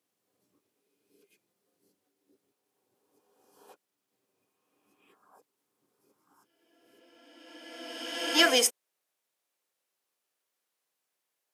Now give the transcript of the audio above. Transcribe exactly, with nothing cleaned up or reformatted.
Io ho visto